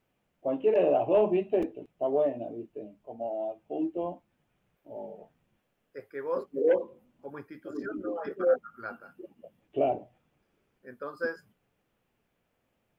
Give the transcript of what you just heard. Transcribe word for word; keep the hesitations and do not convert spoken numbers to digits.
cualquiera de las dos, ¿viste? Está buena, ¿viste? Como adjunto o... Es que vos, vos como institución, no hay para la plata. Claro. Entonces,